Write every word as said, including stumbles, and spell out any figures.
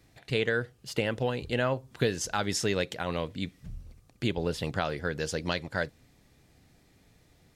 spectator standpoint, you know, because obviously, like, I don't know, you people listening probably heard this, like Mike McCarthy